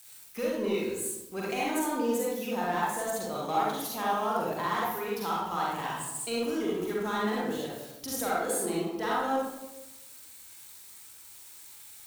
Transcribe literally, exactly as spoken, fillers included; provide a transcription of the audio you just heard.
Good news! With Amazon Music, you have access to the largest catalog of ad-free top podcasts, included with your Prime membership. To start listening, download